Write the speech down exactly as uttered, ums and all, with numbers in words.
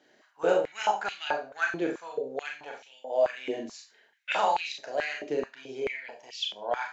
Well, welcome my wonderful, wonderful audience. Always glad to be here at this rock